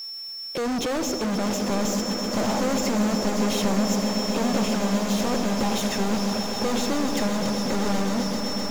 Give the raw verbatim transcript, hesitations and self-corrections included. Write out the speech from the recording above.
Angels investors that hold senior positions in the financial industry also joined the rally.